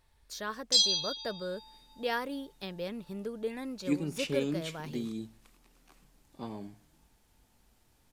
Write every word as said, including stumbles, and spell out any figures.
चाहत जे वक़्त बि ॾियारी ऐं ॿियनि हिंदू ॾिणनि जो ज़िक्र कयो आहे।